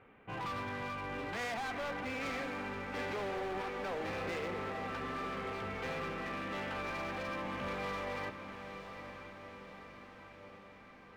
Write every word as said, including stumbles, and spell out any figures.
may have appeared to go unnoticed.